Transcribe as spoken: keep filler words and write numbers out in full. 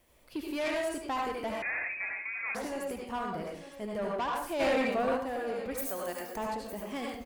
He furiously patted the hair, mercilessly pounded, and though Buck's hair involuntarily bristled at the touch of the hand,